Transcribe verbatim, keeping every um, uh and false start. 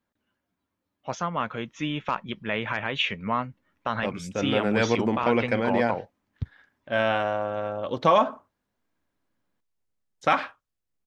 學生話佢知發業里係喺荃灣，但係唔知有冇小巴經嗰度。誒，أوتاوا؟ صح؟